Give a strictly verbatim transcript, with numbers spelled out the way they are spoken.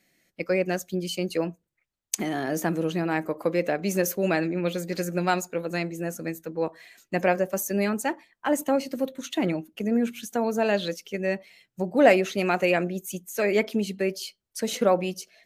jako jedna z pięćdziesięciu zostałam wyróżniona jako kobieta, businesswoman, mimo że zrezygnowałam z prowadzenia biznesu, więc to było naprawdę fascynujące, ale stało się to w odpuszczeniu, kiedy mi już przestało zależeć, kiedy w ogóle już nie ma tej ambicji, co, jakimś być, coś robić,